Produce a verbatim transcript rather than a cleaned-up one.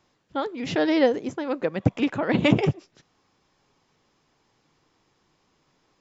!huh! you sure leh the it's not even grammatically correct